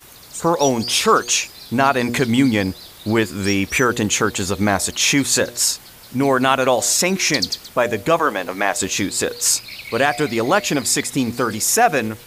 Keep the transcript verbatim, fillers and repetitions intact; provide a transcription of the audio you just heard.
her own church not in communion with the Puritan churches of Massachusetts, nor not at all sanctioned by the government of Massachusetts. But after the election of sixteen thirty-seven,